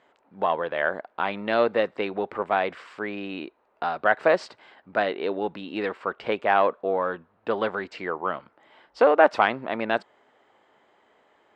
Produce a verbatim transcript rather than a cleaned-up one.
while we're there. I know that they will provide free uh, breakfast, but it will be either for takeout or delivery to your room. So that's fine. I mean, that's